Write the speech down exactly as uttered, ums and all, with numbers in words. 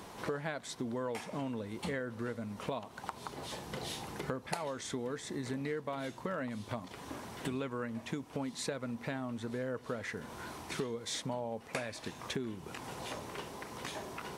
perhaps the world's only air-driven clock. Her power source is a nearby aquarium pump, delivering two point seven pounds of air pressure through a small plastic tube.